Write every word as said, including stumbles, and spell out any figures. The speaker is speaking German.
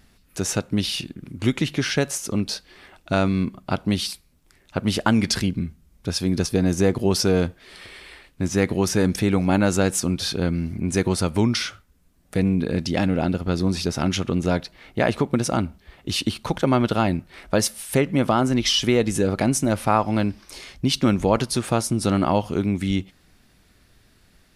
das hat mich glücklich geschätzt und ähm, hat mich, hat mich angetrieben. Deswegen, das wäre eine sehr große, eine sehr große Empfehlung meinerseits und ähm, ein sehr großer Wunsch, wenn äh, die eine oder andere Person sich das anschaut und sagt, ja, ich gucke mir das an. Ich, ich gucke da mal mit rein, weil es fällt mir wahnsinnig schwer, diese ganzen Erfahrungen nicht nur in Worte zu fassen, sondern auch irgendwie